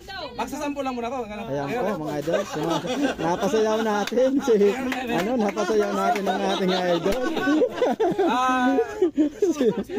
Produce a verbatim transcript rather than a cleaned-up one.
Magsasampo lang muna ako. Ayan po mga idol. Napasayaw natin si ano, napasayaw natin ang ating idol.